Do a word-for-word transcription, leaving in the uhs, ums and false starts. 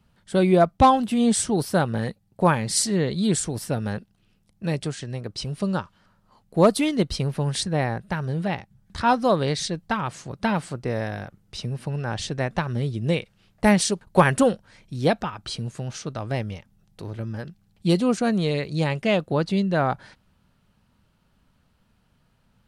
说曰邦君数色门，管事亦数色门，那就是那个屏风啊。国君的屏风是在大门外，他作为是大夫，大夫的屏风呢是在大门以内，但是管仲也把屏风竖到外面，堵着门。也就是说，你掩盖国君的